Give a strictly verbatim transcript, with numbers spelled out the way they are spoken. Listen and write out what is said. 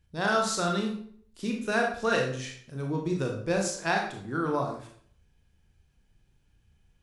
Now, Sonny, keep that pledge, and it will be the best act of your life.